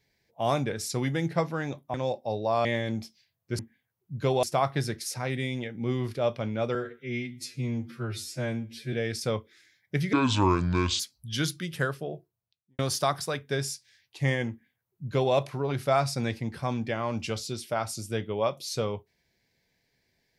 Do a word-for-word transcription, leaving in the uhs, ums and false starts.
Ondas. So we've been covering Ondas a lot, and this go up stock is exciting. It moved up another eighteen percent today. So if you guys are in this, just be careful. You know, stocks like this can go up really fast and they can come down just as fast as they go up. So